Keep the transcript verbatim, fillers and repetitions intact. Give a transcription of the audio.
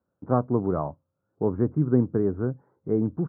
Contrato laboral. O objetivo da empresa é impulsionar